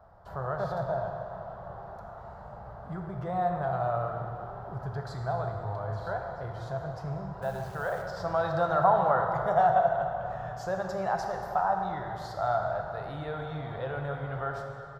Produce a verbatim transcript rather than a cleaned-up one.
First, you began uh, with the Dixie Melody Boys. That's correct. Age seventeen. That is correct. Somebody's done their homework. seventeen. I spent five years uh, at the E O U, Ed O'Neill University.